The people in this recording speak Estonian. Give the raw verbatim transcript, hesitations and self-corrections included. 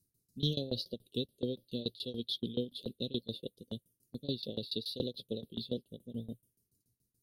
Nii avastabki ettevõtja, et sooviks küll jõudsalt äri kasvatada, aga ei saa, sest selleks pole piisavalt vaba raha.